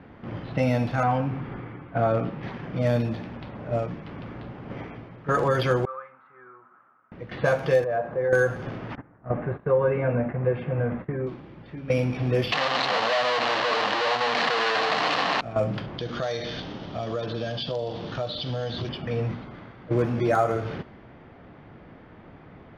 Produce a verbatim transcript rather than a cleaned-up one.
stay in town, uh, and uh, Gertlers are willing to accept it at their uh, facility on the condition of two two main conditions. Uh, the Crife uh, residential customers, which means it wouldn't be out of